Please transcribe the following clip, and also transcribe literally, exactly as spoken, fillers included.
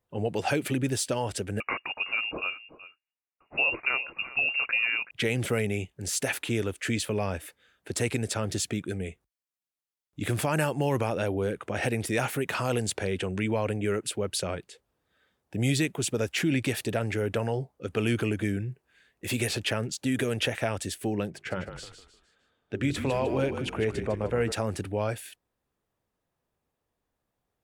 on what will hopefully be the start of an James Rainey and Steph Keel of Trees for Life for taking the time to speak with me. You can find out more about their work by heading to the Afric Highlands page on Rewilding Europe's website. The music was by the truly gifted Andrew O'Donnell of Beluga Lagoon. If you get a chance, do go and check out his full-length tracks. The beautiful artwork was created by my very talented wife,